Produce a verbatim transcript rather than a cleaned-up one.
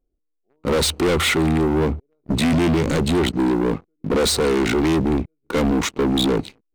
Распявшие его делили одежду его, бросая жребий, кому что взять.